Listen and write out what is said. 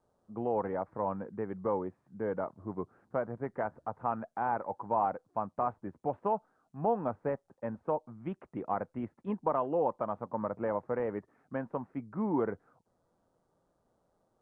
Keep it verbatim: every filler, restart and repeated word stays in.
Gloria från David Bowies döda huvud. För att jag tycker att han är och var fantastisk på så många sätt, en så viktig artist. Inte bara låtarna som kommer att leva för evigt, men som figur.